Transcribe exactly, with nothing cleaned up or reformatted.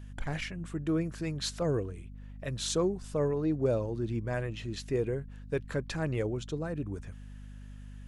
passion for doing things thoroughly, and so thoroughly well did he manage his theater that Catania was delighted with him.